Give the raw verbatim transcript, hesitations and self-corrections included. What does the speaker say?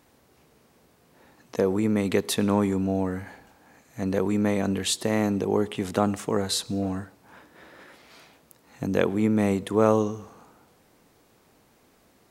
that we may get to know you more, and that we may understand the work you've done for us more, and that we may dwell